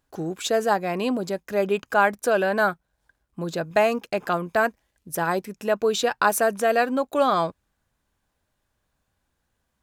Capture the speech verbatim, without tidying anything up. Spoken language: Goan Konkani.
खुबश्या जाग्यांनी म्हजें क्रेडिट कार्ड चलना. म्हज्या बँक अकावंटांत जाय तितले पयशे आसात जाल्यार नकळो हांव.